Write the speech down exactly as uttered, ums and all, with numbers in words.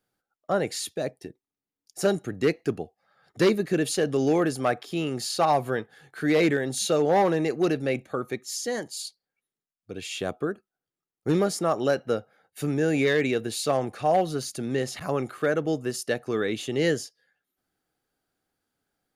unexpected. It's unpredictable. David could have said, the Lord is my king, sovereign, creator, and so on, and it would have made perfect sense. But a shepherd? We must not let the familiarity of the psalm cause us to miss how incredible this declaration is.